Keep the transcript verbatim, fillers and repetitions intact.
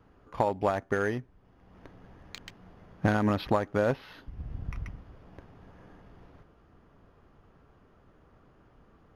called BlackBerry. And I'm going to select this.